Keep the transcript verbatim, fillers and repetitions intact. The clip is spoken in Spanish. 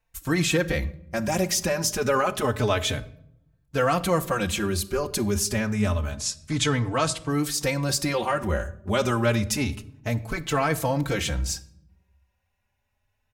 free shipping, and that extends to their outdoor collection. Their outdoor furniture is built to withstand the elements, featuring rust-proof stainless steel hardware, weather-ready teak, and quick-dry foam cushions.